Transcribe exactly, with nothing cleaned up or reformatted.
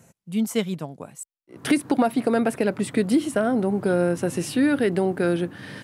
d'une série d'angoisses. Triste pour ma fille quand même parce qu'elle a plus que dix, hein, donc euh, ça c'est sûr. Et donc euh, je,